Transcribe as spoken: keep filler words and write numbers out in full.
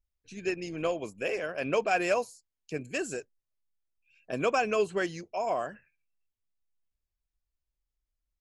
you didn't even know was there, and nobody else can visit, and nobody knows where you are,